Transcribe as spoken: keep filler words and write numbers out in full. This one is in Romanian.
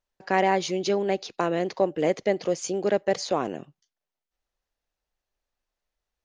care ajunge un echipament complet pentru o singură persoană.